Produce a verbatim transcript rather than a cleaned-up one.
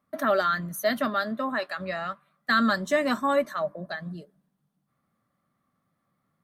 開頭難，寫作文都係噉樣，但文章嘅開頭好緊要